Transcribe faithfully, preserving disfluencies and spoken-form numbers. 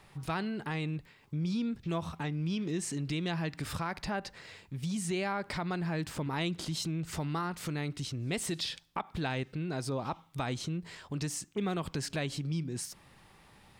wann ein Meme noch ein Meme ist, indem er halt gefragt hat, wie sehr kann man halt vom eigentlichen Format, von der eigentlichen Message ableiten, also abweichen und es immer noch das gleiche Meme ist.